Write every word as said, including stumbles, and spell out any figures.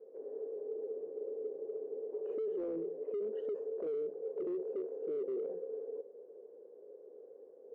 Чужой, фильм шестой, третья серия.